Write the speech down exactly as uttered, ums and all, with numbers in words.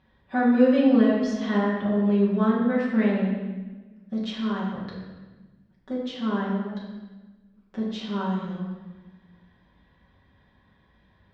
Her moving lips had only one refrain: "The child, the child, the child."